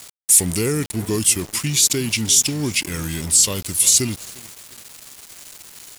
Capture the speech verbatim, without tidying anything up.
From there it will go to a pre-staging storage area inside the facility.